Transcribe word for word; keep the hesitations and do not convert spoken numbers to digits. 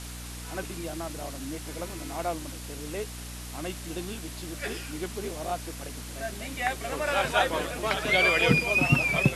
அனைத்து இந்திய அண்ணா திராவிட முன்னேற்ற கழகம் இந்த நாடாளுமன்ற தேர்தலிலே அனைத்து இடங்களில் வெற்றி பெற்று மிகப்பெரிய வரலாற்றை படைக்கப்பட்டார்.